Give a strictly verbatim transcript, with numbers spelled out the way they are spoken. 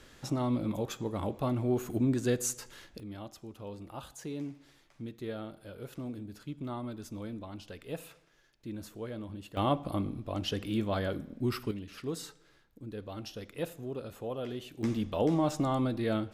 Maßnahme im Augsburger Hauptbahnhof umgesetzt im Jahr zweitausendachtzehn mit der Eröffnung in Betriebnahme des neuen Bahnsteig F, den es vorher noch nicht gab. Am Bahnsteig E war ja ursprünglich Schluss und der Bahnsteig F wurde erforderlich, um die Baumaßnahme der